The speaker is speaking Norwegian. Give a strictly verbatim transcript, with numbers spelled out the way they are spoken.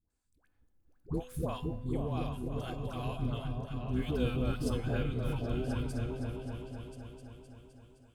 Hvorfor Joab drepte Abner, utøver som hevn for Tors.